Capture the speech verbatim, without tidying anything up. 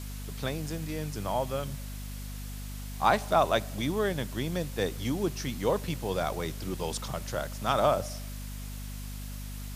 the Plains Indians and all them, I felt like we were in agreement that you would treat your people that way through those contracts, not us.